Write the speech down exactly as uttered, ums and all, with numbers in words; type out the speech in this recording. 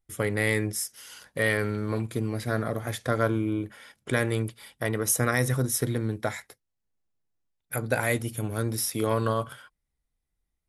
فاينانس. ممكن مثلا اروح اشتغل بلاننج يعني، بس انا عايز اخد السلم من تحت، ابدا عادي كمهندس صيانه.